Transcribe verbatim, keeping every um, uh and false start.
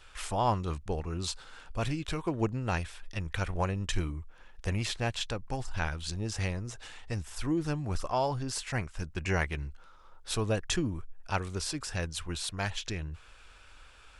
fond of boulders, but he took a wooden knife and cut one in two. Then he snatched up both halves in his hands and threw them with all his strength at the dragon, so that two out of the six heads were smashed in.